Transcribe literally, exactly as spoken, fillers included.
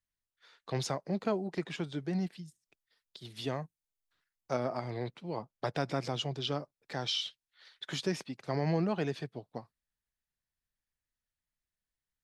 Comme ça, en cas où quelque chose de bénéfique qui vient euh, à l'entour, bah, tu as de l'argent déjà cash. Ce que je t'explique, normalement, l'or, elle est fait pour quoi?